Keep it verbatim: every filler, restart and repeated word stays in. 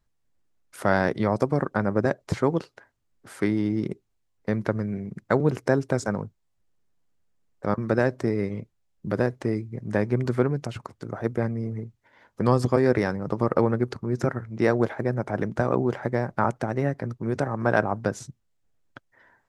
فيعتبر أنا بدأت شغل في إمتى، من أول تالتة ثانوي. تمام. بدأت بدأت ده جيم ديفلوبمنت عشان كنت بحب يعني من وأنا صغير. يعني يعتبر أول ما جبت كمبيوتر دي أول حاجة أنا اتعلمتها، وأول حاجة قعدت عليها كان الكمبيوتر، عمال ألعب بس.